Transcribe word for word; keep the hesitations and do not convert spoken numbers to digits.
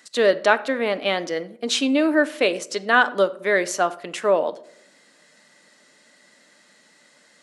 stood Doctor Van Anden, and she knew her face did not look very self-controlled.